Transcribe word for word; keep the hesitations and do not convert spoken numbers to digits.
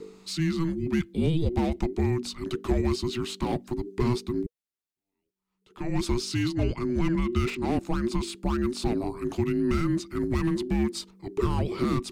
season will be all about the boots, and Tecovas is your stop for the best in Tecovas has seasonal and limited edition offerings this spring and summer, including men's and women's boots, apparel, heads,